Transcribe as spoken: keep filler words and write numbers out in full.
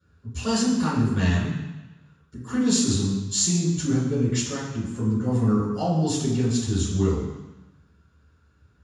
A pleasant kind of man, the criticism seemed to have been extracted from the governor almost against his will.